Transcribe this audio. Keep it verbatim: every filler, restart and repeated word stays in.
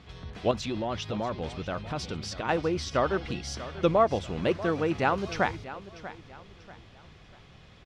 Once you launch the marbles with our custom Skyway starter piece, the marbles will make their way down the track.